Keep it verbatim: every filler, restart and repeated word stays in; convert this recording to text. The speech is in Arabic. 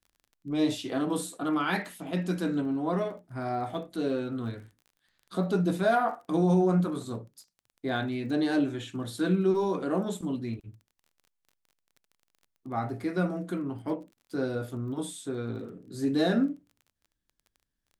ماشي، انا بص انا معاك في حتة ان من ورا هحط نوير. خط الدفاع هو هو انت بالظبط، يعني داني الفيش، مارسيلو، راموس، مالديني. بعد كده ممكن نحط في النص زيدان،